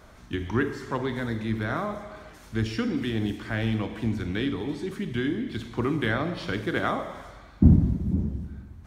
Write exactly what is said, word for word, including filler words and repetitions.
Your grip's probably going to give out. There shouldn't be any pain or pins and needles. If you do, just put them down, shake it out.